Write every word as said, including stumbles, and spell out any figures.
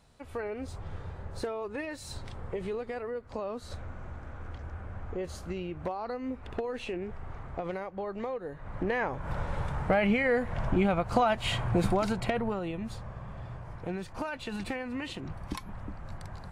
Friends, so this, if you look at it real close, it's the bottom portion of an outboard motor. Now, right here you have a clutch. This was a Ted Williams, and this clutch is a transmission.